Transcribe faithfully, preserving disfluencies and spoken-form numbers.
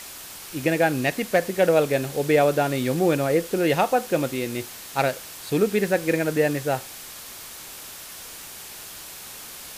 ඉගෙන ගන්න නැති පැතිකඩවල් ගැන ඔබේ අවධානය යොමු වෙනවා. ඒත් තුළ යහපත්කම තියෙන්නේ අර සුළු පිරිසක් ඉගෙන ගන්න දෙයක් නිසා